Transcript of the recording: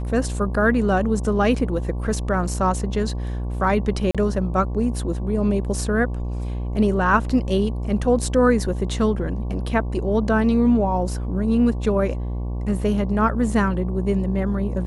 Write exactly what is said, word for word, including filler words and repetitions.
breakfast, for Gardy Ludd was delighted with the crisp brown sausages, fried potatoes, and buckwheats with real maple syrup, and he laughed and ate and told stories with the children and kept the old dining room walls ringing with joy as they had not resounded within the memory of